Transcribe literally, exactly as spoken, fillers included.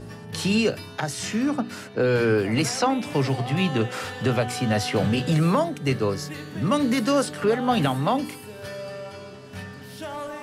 qui assure euh, les centres aujourd'hui de, de vaccination. Mais il manque des doses. Il manque des doses cruellement, il en manque.